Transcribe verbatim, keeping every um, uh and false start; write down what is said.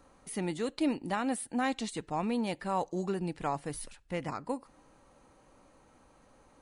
se međutim danas najčešće pominje kao ugledni profesor, pedagog,